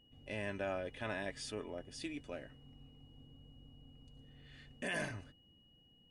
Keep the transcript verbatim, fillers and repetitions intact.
and uh, it kind of acts sort of like a C D player.